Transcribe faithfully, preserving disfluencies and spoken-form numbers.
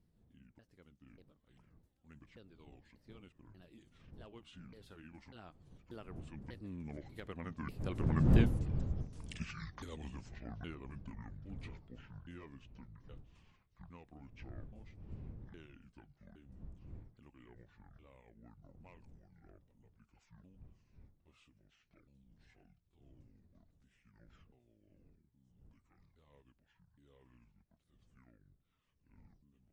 Y prácticamente hay una inversión de dos acciones, pero la web sí, seguimos la, la revolución tecnológica permanente, digital permanente. Sí, sí, quedamos de fosfor inmediatamente, veo muchas posibilidades técnicas que no aprovechamos, eh, y tanto en, en lo que llamamos en la web normal como en la, la aplicación, pues hemos dado un salto vertiginoso de calidad, de posibilidades, de percepción. Eh,